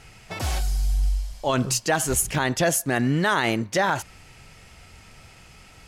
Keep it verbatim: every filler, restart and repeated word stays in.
Und das ist kein Test mehr. Nein, das